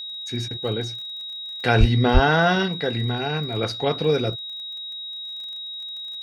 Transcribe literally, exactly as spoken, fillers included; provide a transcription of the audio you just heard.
Sí sé cuál es. Calimán, Calimán, a las cuatro de la